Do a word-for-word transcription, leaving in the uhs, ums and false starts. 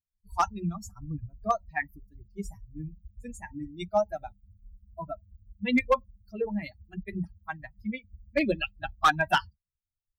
คอร์สนึงเนาะ สามหมื่น แล้วก็แพงสุดจะอยู่ที่แสนนึงซึ่งแสนนึงนี่ก็จะแบบเอาแบบไม่นึกว่าเขาเรียกว่าไงอ่ะมันเป็นดัดฟันแบบที่ไม่ไม่เหมือนดัดดัดฟันนะจ๊ะ